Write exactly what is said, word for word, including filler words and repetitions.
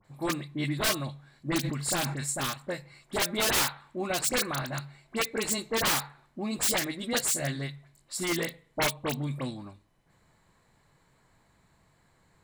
con il ritorno del pulsante Start, che avvierà una schermata che presenterà un insieme di piastrelle stile otto punto uno.